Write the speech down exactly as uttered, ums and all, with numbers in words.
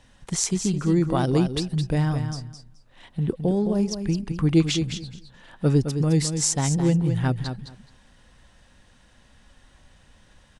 The city grew by leaps and bounds, and always beat the predictions of its most sanguine inhabitant.